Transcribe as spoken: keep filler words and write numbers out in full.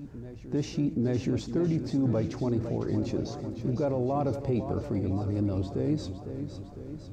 This sheet measures thirty-two by twenty-four inches. You've got a lot of paper for your money in those days.